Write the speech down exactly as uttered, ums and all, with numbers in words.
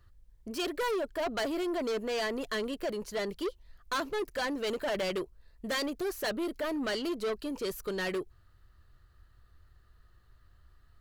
జిర్గా యొక్క బహిరంగ నిర్ణయాన్ని అంగీకరించడానికి అహ్మద్ ఖాన్ వెనుకాడాడు, దానితో సబీర్ ఖాన్ మళ్లీ జోక్యం చేసుకున్నాడు.